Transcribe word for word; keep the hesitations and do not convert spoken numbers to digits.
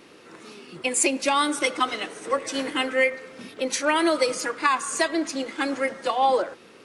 In Saint John's, they come in at fourteen hundred dollars. In Toronto, they surpass seventeen hundred dollars.